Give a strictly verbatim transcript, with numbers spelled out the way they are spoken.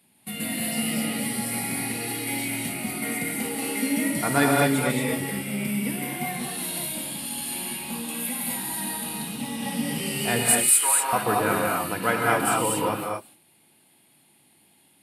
Она никогда не меняет. And it's up or down, like right now it's going up.